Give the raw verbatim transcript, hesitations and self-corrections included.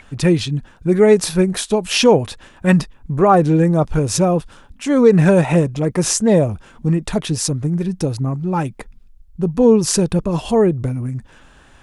mutation, the great Sphinx stopped short, and, bridling up herself, drew in her head like a snail when it touches something that it does not like. The bull set up a horrid bellowing.